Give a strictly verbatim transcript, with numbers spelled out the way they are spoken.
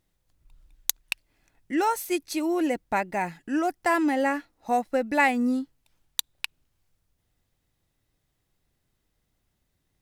Lo si tsi wu le paga lo tame la xɔ ƒe blaenyi.